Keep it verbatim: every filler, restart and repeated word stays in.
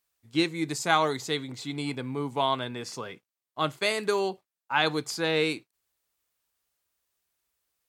give you the salary savings you need to move on in this slate. On FanDuel, I would say